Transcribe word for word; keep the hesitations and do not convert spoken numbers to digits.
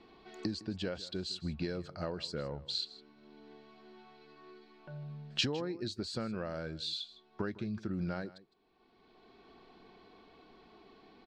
is the justice we give ourselves. Joy is the sunrise breaking through night.